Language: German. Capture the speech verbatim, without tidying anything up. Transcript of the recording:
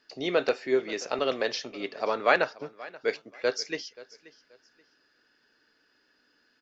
niemand dafür, wie es anderen Menschen geht, aber an Weihnachten möchten plötzlich